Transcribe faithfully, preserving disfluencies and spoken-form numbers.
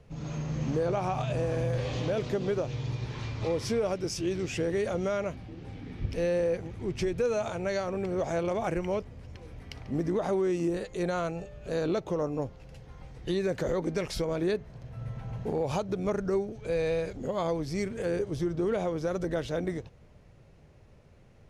meelaha meel ka mid ah oo sida hadda Siciid uu sheegay amaana ee ujeedada annaga aanu nimid waxay laba arrimood mid waxa weeye inaan la kulanno ciidanka xoogga dalka Soomaaliyeed oo hadda mar dhow muxuu ahaa wasiir wasiir dawlaha wasaaradda gaashaandhigga